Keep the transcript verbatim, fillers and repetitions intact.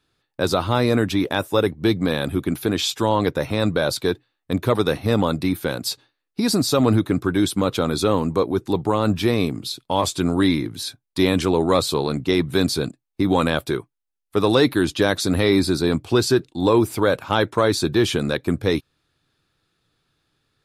As a high-energy, athletic big man who can finish strong at the handbasket and cover the hem on defense, he isn't someone who can produce much on his own, but with LeBron James, Austin Reeves, D'Angelo Russell, and Gabe Vincent, he won't have to. For the Lakers, Jackson Hayes is an implicit, low-threat, high-price addition that can pay